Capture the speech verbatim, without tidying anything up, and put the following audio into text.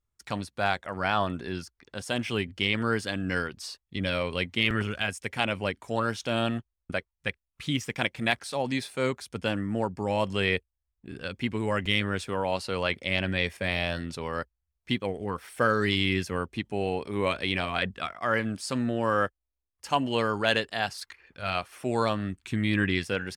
comes back around is essentially gamers and nerds. You know, like gamers as the kind of like cornerstone, that the piece that kind of connects all these folks, but then more broadly, uh, people who are gamers who are also like anime fans, or people or furries, or people who uh, you know I, are in some more Tumblr, Reddit-esque uh, forum communities that are just